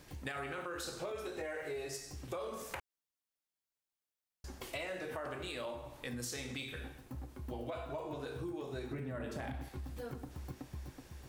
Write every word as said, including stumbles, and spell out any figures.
Now remember, suppose that there is both and a carbonyl in the same beaker. Well, what what will the who will the Grignard attack? The